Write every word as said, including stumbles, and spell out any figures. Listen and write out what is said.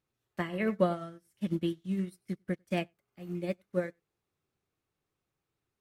Firewalls can be used to protect a network.